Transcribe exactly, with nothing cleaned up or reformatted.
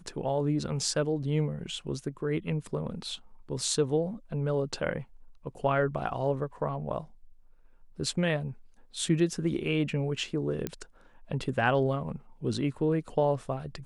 to all these unsettled humors was the great influence, both civil and military, acquired by Oliver Cromwell. This man, suited to the age in which he lived, and to that alone, was equally qualified to